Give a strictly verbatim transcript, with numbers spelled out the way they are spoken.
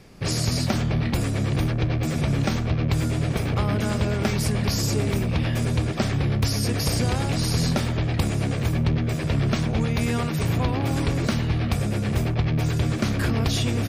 Another reason to see success. We unfold, clutching